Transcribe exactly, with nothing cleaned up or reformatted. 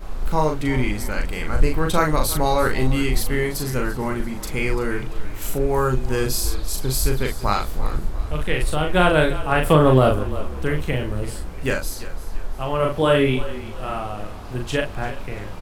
Call of Duty is that game. I think we're talking about smaller indie experiences that are going to be tailored for this specific platform. Okay, so I've got an iPhone eleven, three cameras. Yes. I want to play uh, the Jetpack game.